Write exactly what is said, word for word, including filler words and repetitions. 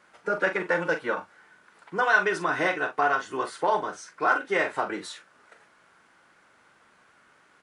Tanto é que ele pergunta aqui, ó. Não é a mesma regra para as duas formas? Claro que é, Fabrício.